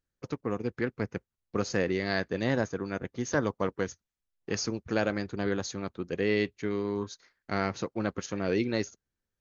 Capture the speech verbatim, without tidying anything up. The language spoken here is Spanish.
por tu color de piel, pues te procederían a detener, a hacer una requisa, lo cual pues es un, claramente una violación a tus derechos, a so- una persona digna y